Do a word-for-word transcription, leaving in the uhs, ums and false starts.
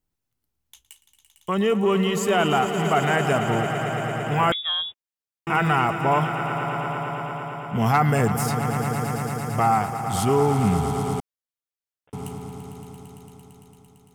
Onye bụ onye isi ala mba Niger bụ nwa a na-akpọ Mohamed Bazoum.